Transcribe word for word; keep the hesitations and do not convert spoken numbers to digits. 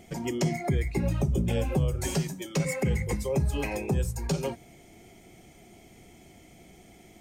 Give me back, but they not really be my spec. But on to the next, I love